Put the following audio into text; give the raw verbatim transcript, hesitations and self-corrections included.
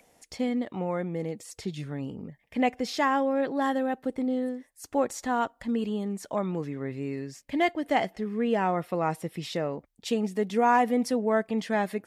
ten more minutes to dream. Connect the shower, lather up with the news, sports talk, comedians, or movie reviews. Connect with that three-hour philosophy show. Change the drive into work and traffic